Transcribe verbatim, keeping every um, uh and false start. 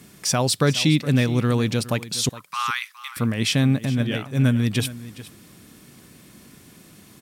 Excel spreadsheet, and they literally just like sort by information, and then yeah. they, and then they just